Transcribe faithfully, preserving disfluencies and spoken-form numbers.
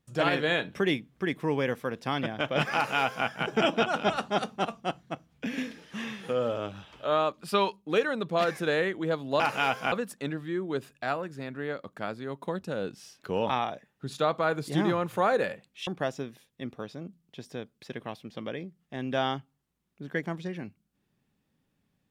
Dive I mean, in. Pretty pretty cruel way to refer to Tanya. But uh, so later in the pod today, we have Lovett's interview with Alexandria Ocasio-Cortez. Cool. Uh, who stopped by the studio yeah. on Friday. She's impressive in person, just to sit across from somebody. And uh, it was a great conversation.